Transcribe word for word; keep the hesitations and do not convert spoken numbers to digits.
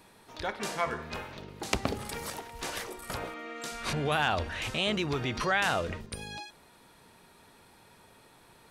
Duck and cover. Wow, Andy would be proud.